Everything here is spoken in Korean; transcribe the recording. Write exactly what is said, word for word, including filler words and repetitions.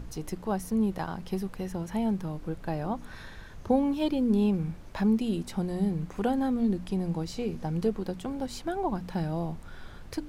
이제 듣고 왔습니다. 계속해서 사연 더 볼까요? 봉혜리님, 밤디, 저는 불안함을 느끼는 것이 남들보다 좀 더 심한 것 같아요. 특,